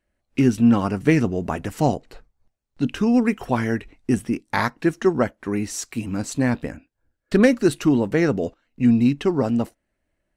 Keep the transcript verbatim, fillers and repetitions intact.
is not available by default. The tool required is the Active Directory Schema Snap-in. To make this tool available, you need to run the